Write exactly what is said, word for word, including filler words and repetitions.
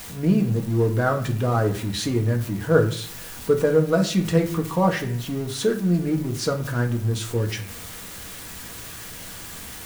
mean that you are bound to die if you see an empty hearse, but that unless you take precautions, you will certainly meet with some kind of misfortune.